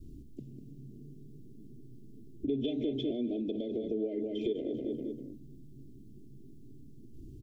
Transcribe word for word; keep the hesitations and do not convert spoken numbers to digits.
The jacket on, on the back of the white chair.